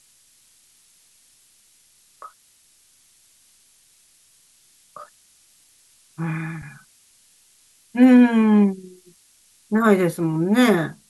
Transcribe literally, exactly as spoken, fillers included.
うん。うーん。ないですもんね。